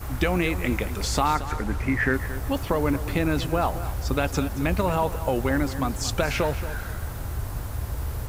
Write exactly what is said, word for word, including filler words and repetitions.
donate and get the socks or the t-shirt, we'll throw in a pin as well. So that's a Mental Health Awareness Month special.